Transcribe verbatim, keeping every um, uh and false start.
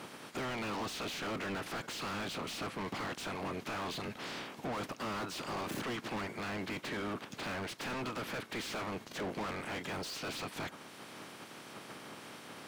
Their analysis showed an effect size of seven parts in one thousand, with odds of three point nine two times ten to the fifty-seventh to one against this effect.